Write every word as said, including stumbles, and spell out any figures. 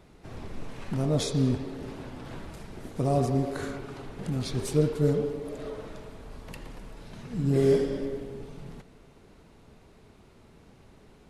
Današnji praznik naše crkve je